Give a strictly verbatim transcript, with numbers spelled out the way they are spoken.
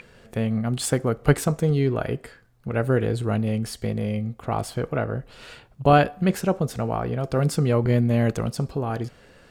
thing. I'm just like, look, pick something you like, whatever it is, running, spinning, CrossFit, whatever, but mix it up once in a while, you know, throw in some yoga in there, throw in some Pilates.